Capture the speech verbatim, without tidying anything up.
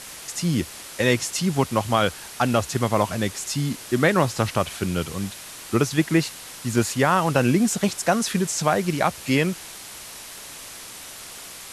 X T. N X T wurde nochmal anders Thema, weil auch N X T im Main-Roster stattfindet. Und du hattest wirklich dieses Jahr und dann links, rechts ganz viele Zweige, die abgehen.